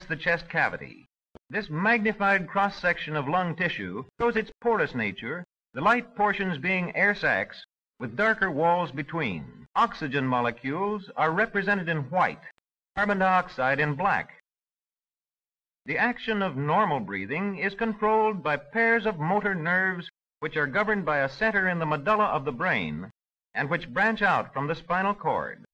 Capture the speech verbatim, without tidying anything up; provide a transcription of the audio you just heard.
the chest cavity. This magnified cross-section of lung tissue shows its porous nature, the light portions being air sacs with darker walls between. Oxygen molecules are represented in white, carbon dioxide in black. The action of normal breathing is controlled by pairs of motor nerves which are governed by a center in the medulla of the brain and which branch out from the spinal cord.